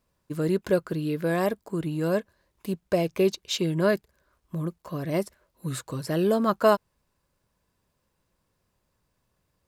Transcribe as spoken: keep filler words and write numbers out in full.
Delivery प्रक्रियेवेळार courier ती package शेणयत म्हूण खरेंच हुसको जाल्लो म्हाका.